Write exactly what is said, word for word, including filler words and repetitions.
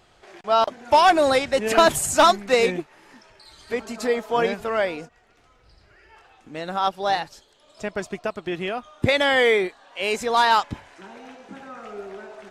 Well, finally, they yeah. done something. fifty-two forty-three. Yeah. Minute and a half left. Tempo's picked up a bit here. Pinu, easy layup.